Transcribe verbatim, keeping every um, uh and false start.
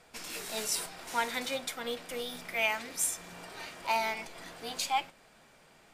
is one hundred twenty-three grams, and we checked